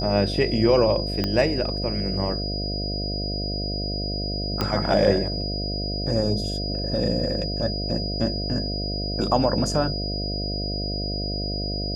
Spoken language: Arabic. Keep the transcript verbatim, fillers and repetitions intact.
آه شيء يرى في الليل أكتر من النهار. دي حاجة حقيقية آه يعني. آه آه آه آه آه. القمر مثلا.